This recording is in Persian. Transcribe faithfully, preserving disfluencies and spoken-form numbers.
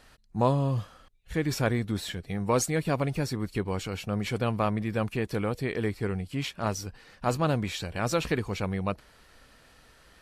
ما خیلی سریع دوست شدیم. وازنیاک اولین کسی بود که باهاش آشنا می شدم و می دیدم که اطلاعات الکترونیکیش از از منم بیشتره. ازش خیلی خوشم می اومد.